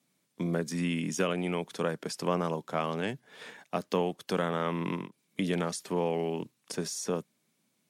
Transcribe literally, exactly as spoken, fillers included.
medzi zeleninou, ktorá je pestovaná lokálne, a tou, ktorá nám ide na stôl cez